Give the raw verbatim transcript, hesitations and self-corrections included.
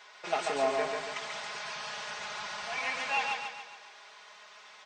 Not so long ago.